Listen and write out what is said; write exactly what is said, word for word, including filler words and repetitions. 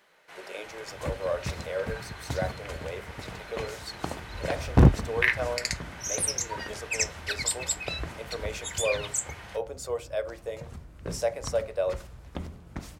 The dangers of overarching narratives abstracting away from particulars, connection from storytelling, making the invisible visible, information flows, open source everything, the second psychedelic